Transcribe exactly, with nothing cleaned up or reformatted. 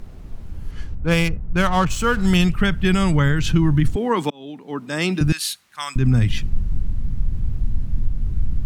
They, there are certain men crept in unawares who were before of old ordained to this condemnation.